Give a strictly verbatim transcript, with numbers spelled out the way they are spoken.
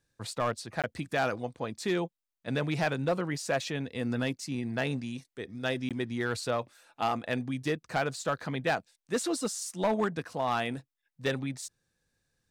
for starts. It kind of peaked out at one point two. And then we had another recession in the nineteen ninety, ninety mid-year or so. Um, and we did kind of start coming down. This was a slower decline than we'd